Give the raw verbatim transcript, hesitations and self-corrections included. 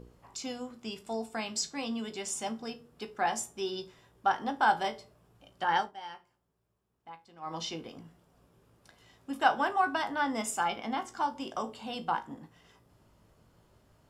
to the full frame screen, you would just simply depress the button above it, dial back, back to normal shooting. We've got one more button on this side, and that's called the OK button.